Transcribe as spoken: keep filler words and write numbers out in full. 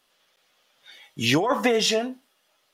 Your vision